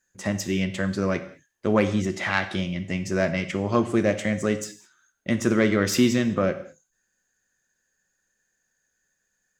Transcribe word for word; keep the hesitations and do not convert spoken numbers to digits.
intensity in terms of like the way he's attacking and things of that nature. Well, hopefully that translates into the regular season, but